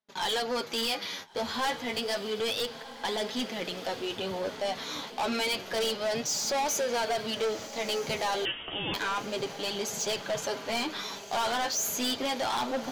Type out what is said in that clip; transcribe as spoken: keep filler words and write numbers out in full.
अलग होती है, तो हर थ्रेडिंग का वीडियो एक अलग ही थ्रेडिंग का वीडियो होता है। और मैंने करीबन सौ से ज़्यादा वीडियो थ्रेडिंग के डाल, आप मेरे प्लेलिस्ट चेक कर सकते हैं। और अगर आप सीख रहे हैं तो आपको